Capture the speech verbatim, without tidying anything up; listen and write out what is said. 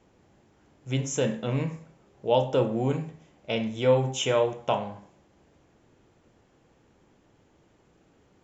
Vincent Ng, Walter Woon and Yeo Cheow Tong